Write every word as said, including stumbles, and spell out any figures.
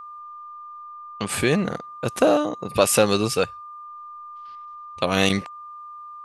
No fim, até. Para a cima, não sei. Também